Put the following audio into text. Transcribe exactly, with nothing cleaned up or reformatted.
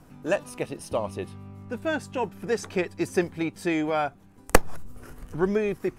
Let's get it started. The first job for this kit is simply to uh, remove the